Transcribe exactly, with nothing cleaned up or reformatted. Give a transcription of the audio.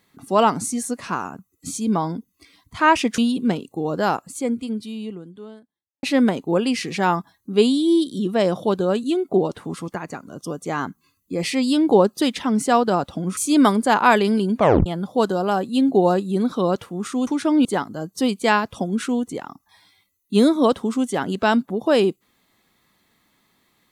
弗朗西斯卡西蒙，他是出于美国的，现定居于伦敦，他是美国历史上唯一一位获得英国图书大奖的作家，也是英国最畅销的童书。西蒙在二零零八年获得了英国银河图书出生奖的最佳童书奖。银河图书奖一般不会